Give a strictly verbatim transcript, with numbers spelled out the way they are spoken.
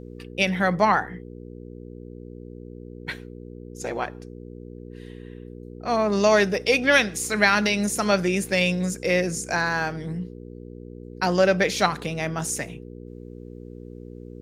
in her bar. Say what? Oh, Lord, the ignorance surrounding some of these things is um, a little bit shocking, I must say.